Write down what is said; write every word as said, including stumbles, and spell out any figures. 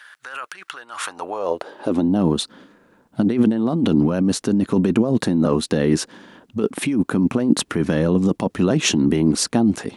There are people enough in the world, heaven knows, and even in London where Mister Nickleby dwelt in those days, but few complaints prevail of the population being scanty.